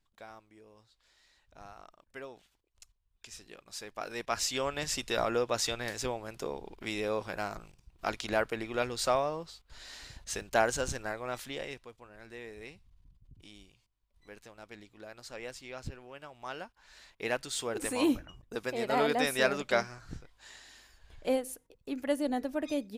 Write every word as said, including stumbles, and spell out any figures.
cambios, ah, pero qué sé yo, no sé, pa- de pasiones, si te hablo de pasiones en ese momento, videos eran alquilar películas los sábados, sentarse a cenar con la fría y después poner el D V D y verte una película. No sabías si iba a ser buena o mala, era tu suerte más o Sí, menos, dependiendo de lo era que te la vendiera tu suerte. caja. Es impresionante porque